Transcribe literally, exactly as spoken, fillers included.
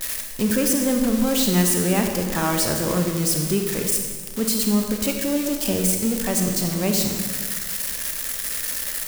increases in proportion as the reactive powers of the organism decrease, which is more particularly the case in the present generation.